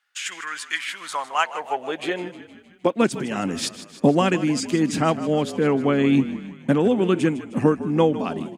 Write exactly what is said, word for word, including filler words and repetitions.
shooters' issues on lack of religion. But let's be honest, a lot of these kids have lost their way, and a little religion hurt nobody.